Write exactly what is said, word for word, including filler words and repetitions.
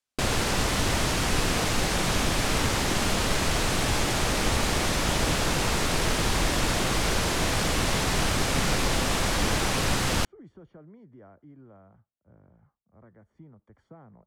Sui social media il eh, ragazzino texano